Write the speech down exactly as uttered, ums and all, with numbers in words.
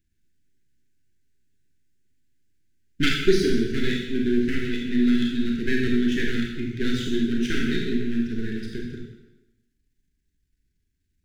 Ma questo lo devo fare, lo devo fare nella, nella taverna dove c'era il pilastro del guanciale o davanti alla aspetta?